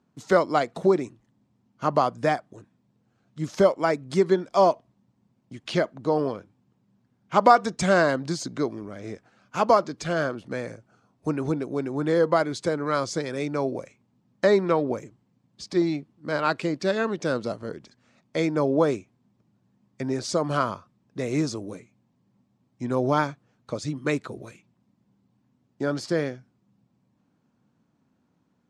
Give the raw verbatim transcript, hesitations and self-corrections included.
You felt like quitting. How about that one? You felt like giving up. You kept going. How about the time? This is a good one right here. How about the times, man, when the, when the, when the, when everybody was standing around saying, ain't no way. Ain't no way. Steve, man, I can't tell you how many times I've heard this. Ain't no way. And then somehow there is a way. You know why? Because he make a way. You understand?